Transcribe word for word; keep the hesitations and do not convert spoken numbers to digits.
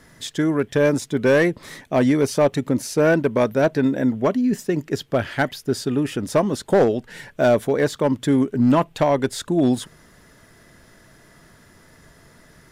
two returns today. Are you as SARTU concerned about that? And, and what do you think is perhaps the solution? Some has called uh, for Eskom to not target schools